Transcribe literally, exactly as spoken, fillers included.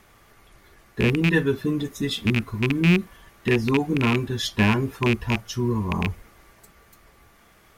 Dahinter befindet sich in Grün der sogenannte Stern von Tadjoura.